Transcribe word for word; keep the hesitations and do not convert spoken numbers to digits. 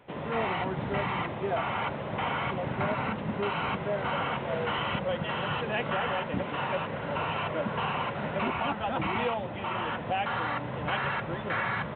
Right now, that's an actually, I like to have a discussion about it. And we talk about the wheel using the compaction, and I disagree with it.